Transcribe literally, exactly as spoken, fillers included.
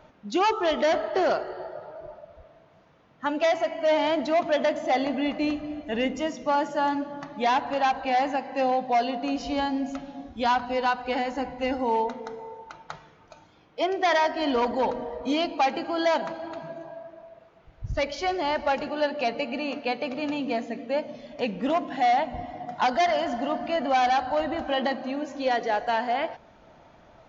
जो प्रोडक्ट हम कह सकते हैं, जो प्रोडक्ट सेलिब्रिटी, रिचेस्ट पर्सन, या फिर आप कह सकते हो पॉलिटिशियंस, या फिर आप कह सकते हो इन तरह के लोगों, ये एक पर्टिकुलर सेक्शन है, पर्टिकुलर कैटेगरी, कैटेगरी नहीं कह सकते, एक ग्रुप है। अगर इस ग्रुप के द्वारा कोई भी प्रोडक्ट यूज किया जाता है